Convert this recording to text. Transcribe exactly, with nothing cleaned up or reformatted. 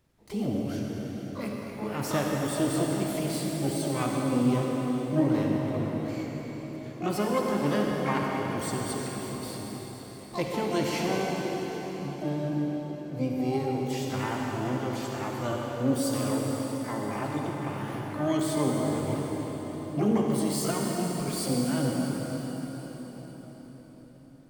Tinha música. É, acerca do seu sacrifício, da sua agonia morrendo por nós. Mas a outra grande parte do seu sacrifício é que ele deixou de viver onde estava, onde ele estava no céu, ao lado do Pai, com a sua glória, numa posição impressionante.